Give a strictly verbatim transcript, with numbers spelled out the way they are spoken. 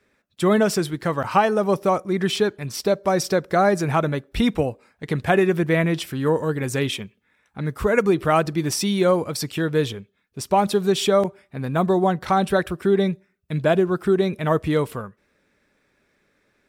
Join us as we cover high-level thought leadership and step-by-step guides on how to make people a competitive advantage for your organization. I'm incredibly proud to be the C E O of Secure Vision, the sponsor of this show and the number one contract recruiting, embedded recruiting, and R P O firm.